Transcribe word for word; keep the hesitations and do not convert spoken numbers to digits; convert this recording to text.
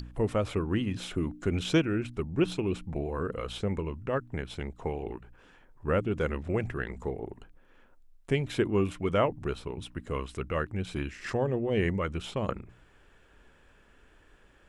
Professor Rees, who considers the bristleless boar a symbol of darkness and cold, rather than of wintering cold, thinks it was without bristles because the darkness is shorn away by the sun.